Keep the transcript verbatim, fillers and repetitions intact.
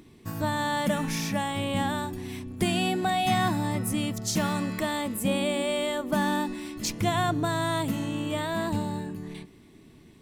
Хорошая ты моя девчонка, девочка моя.